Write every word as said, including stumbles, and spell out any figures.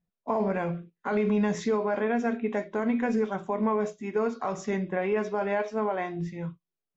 Obra: eliminació barreres arquitectòniques i reforma bastidors al Centre I A S Balears de València.